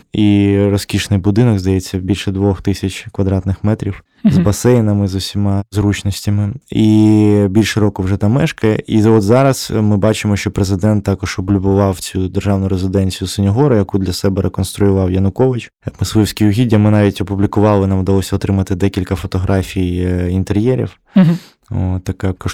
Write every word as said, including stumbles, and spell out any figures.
І розкішний будинок, здається, більше двох тисяч квадратних метрів, з басейнами, з усіма зручностями. І більше року вже там мешкає. І от зараз ми бачимо, що президент також облюбував цю державну резиденцію Синьогора, яку для себе реконструював Янукович. Мисливські угіддя ми навіть опублікували, нам вдалося отримати декілька фотографій інтер'єрів. О, така